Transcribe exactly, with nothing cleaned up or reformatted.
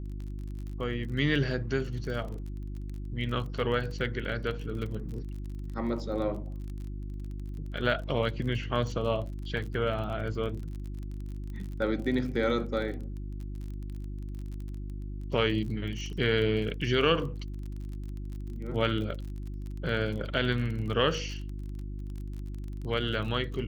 طيب مين الهداف بتاعه؟ مين أكتر واحد سجل أهداف لليفربول؟ محمد صلاح. لا هو أكيد مش محمد صلاح، عشان كده عايز أقول. طب اديني اختيارات طيب. طيب مش آه جيرارد ولا آه ألين راش ولا مايكل